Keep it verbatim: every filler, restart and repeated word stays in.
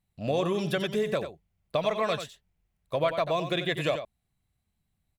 ମୋ ରୁମ୍ ଯେମିତି ହେଇଥାଉ, ତମର କ'ଣ ଅଛି? କବାଟଟା ବନ୍ଦ କରିକି ଏଠୁ ଯାଅ।